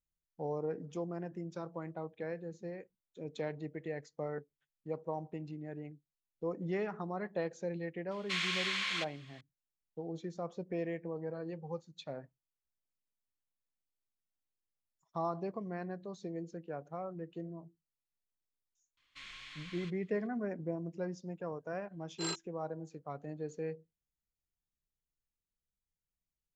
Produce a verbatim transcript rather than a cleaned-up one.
और जो मैंने तीन चार पॉइंट आउट किया है, जैसे चैट जीपीटी एक्सपर्ट या प्रॉम्प्ट इंजीनियरिंग, तो ये हमारे टैक्स से रिलेटेड है और इंजीनियरिंग लाइन है, तो उस हिसाब से पे रेट वगैरह ये बहुत अच्छा है। हाँ देखो, मैंने तो सिविल से किया था, लेकिन बी बीटेक ना वे- वे- मतलब इसमें क्या होता है, मशीन्स के बारे में सिखाते हैं जैसे।